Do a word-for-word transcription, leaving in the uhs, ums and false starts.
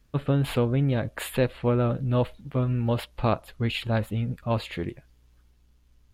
Northern Slovenia except for the northernmost part, which lies in Austria.